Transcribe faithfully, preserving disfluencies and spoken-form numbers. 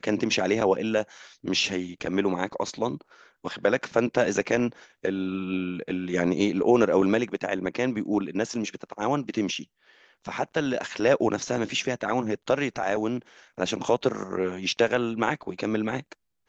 كان تمشي عليها، والا مش هيكملوا معاك اصلا، واخد بالك. فانت اذا كان ال... ال... يعني ايه الاونر او الملك بتاع المكان بيقول الناس اللي مش بتتعاون بتمشي، فحتى اللي اخلاقه نفسها ما فيش فيها تعاون هيضطر يتعاون علشان خاطر يشتغل معاك ويكمل معاك.